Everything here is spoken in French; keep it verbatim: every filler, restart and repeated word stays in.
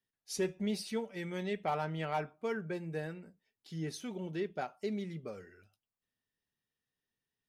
Cette mission est menée par l'amiral Paul Benden qui est secondé par Emily Boll.